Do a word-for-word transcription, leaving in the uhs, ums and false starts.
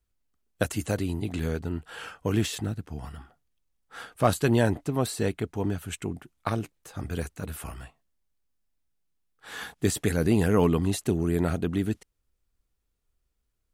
Jag tittade in i glöden och lyssnade på honom. Fastän jag inte var säker på om jag förstod allt han berättade för mig. Det spelade ingen roll om historierna hade blivit